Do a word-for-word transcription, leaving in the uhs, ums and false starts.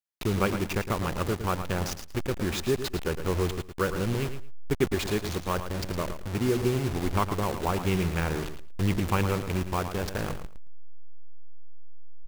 to invite you to check out my other podcast, Pick Up Your Sticks, which I co-host with Brett Lindley. Pick Up Your Sticks is a podcast about video games where we talk about why gaming matters, and you can find it on any podcast app.